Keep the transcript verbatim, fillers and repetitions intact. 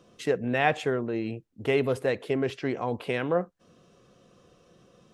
naturally gave us that chemistry on camera.